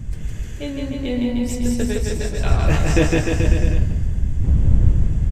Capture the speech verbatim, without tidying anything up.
In, in, in, in specific.